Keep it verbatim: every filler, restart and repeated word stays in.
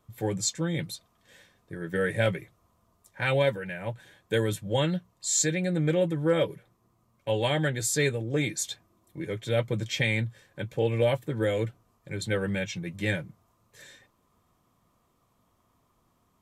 for the streams. They were very heavy. However, now, there was one sitting in the middle of the road, alarming to say the least. We hooked it up with a chain and pulled it off the road, and it was never mentioned again.